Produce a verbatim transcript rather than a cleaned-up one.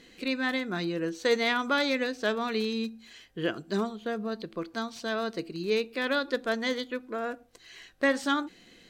Écrivant les mailles, cédé en baille le savon lit. J'entends sa botte, pourtant sa haute, crier carotte, panais et chou-fleur. Personne